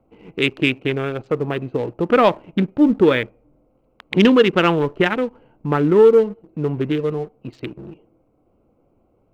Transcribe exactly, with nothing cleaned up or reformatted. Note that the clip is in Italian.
e che che non era stato mai risolto. Però il punto è, i numeri parlavano chiaro, ma loro non vedevano i segni.